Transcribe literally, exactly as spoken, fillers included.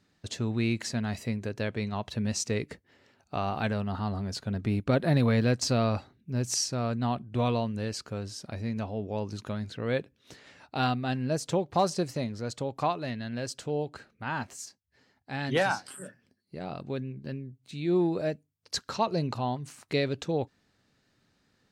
two weeks, and I think that they're being optimistic. Uh, I don't know how long it's going to be, but anyway, let's uh, let's uh, not dwell on this because I think the whole world is going through it. Um, and let's talk positive things. Let's talk Kotlin and let's talk maths. And yeah, sure. yeah. When and you at KotlinConf gave a talk.